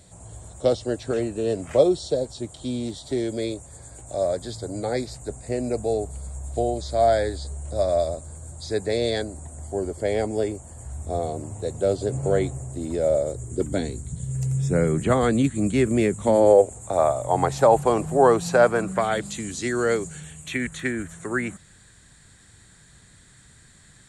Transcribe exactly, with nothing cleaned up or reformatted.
Customer traded in both sets of keys to me. Uh, just a nice, dependable, full-size uh, sedan for the family um, that doesn't break the, uh, the bank. So, John, you can give me a call uh, on my cell phone, four oh seven, five two zero, two two three.